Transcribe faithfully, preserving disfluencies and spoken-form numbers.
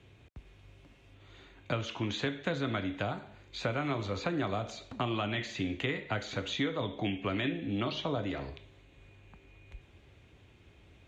Els conceptes a meritar seran els assenyalats en l'annex cinquè a excepció del complement no salarial.